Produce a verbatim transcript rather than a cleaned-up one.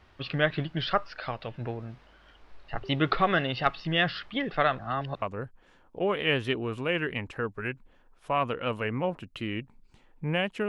Hab ich gemerkt, hier liegt eine Schatzkarte auf dem Boden. Ich hab sie bekommen, ich hab sie mir erspielt, verdammt. Father, or as it was later interpreted, father of a multitude, naturally